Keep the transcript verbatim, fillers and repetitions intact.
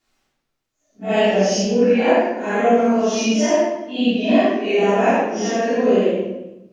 Baita txingurriak, arraunako zintzak, ipiak eta abar uxatzeko ere.